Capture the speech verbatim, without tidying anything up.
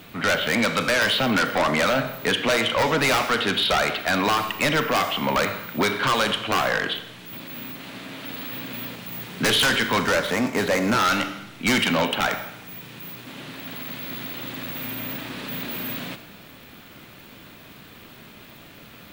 Dressing of the Baehr-Sumner formula is placed over the operative site and locked interproximally with college pliers. This surgical dressing is a non-eugenal type.